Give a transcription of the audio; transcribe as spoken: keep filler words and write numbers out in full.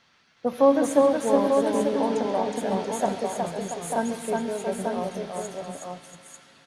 Before the Civil War, the Orthodox and Dissenters, Sun, Sun, Sun, Sun,